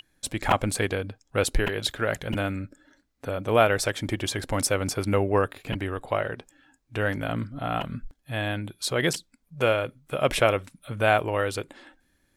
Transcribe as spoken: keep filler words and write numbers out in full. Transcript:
be compensated rest periods, correct? And then the the latter, section two twenty-six point seven, says no work can be required during them. Um, and so I guess the the upshot of, of that, Laura, is that